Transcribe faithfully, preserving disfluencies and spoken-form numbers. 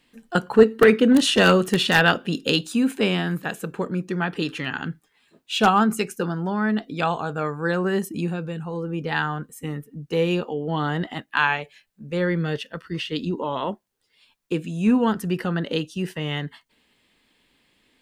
A quick break in the show to shout out the A Q fans that support me through my Patreon. Sean, Sixto, and Lauren, y'all are the realest. You have been holding me down since day one, and I very much appreciate you all. If you want to become an A Q fan,